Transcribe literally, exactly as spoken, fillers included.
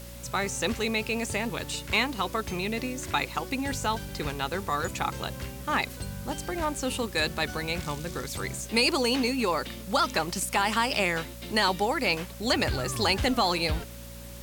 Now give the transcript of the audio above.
by simply making a sandwich, and help our communities by helping yourself to another bar of chocolate. Hive, let's bring on social good by bringing home the groceries. Maybelline, New York. Welcome to Sky High Air. Now boarding, limitless length and volume.